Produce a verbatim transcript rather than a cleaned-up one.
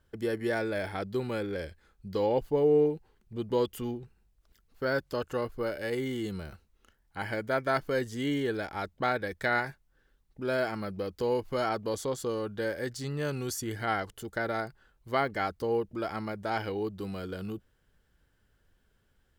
biabia le hadome le dɔwɔƒewo gbɔtu ƒe tɔtrɔƒe eye me. Ahedada ƒe dzi le akpa ɖeka kple amegbetɔwo ƒe agbɔsɔsɔ ɖe edzi nye nu si ha tukaɖa va gatɔwo kple ame dahewo dome le nu